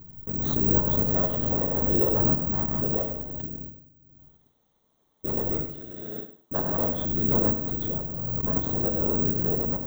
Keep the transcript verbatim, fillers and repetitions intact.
Yoksa karşı tarafa yalan atmakta var. Ya da belki, bak ben şimdi yalan atacağım. Ama size doğruyu söylemek